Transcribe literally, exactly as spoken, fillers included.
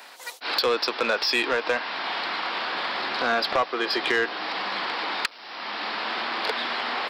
So let's open that seat right there. Uh, it's properly secured.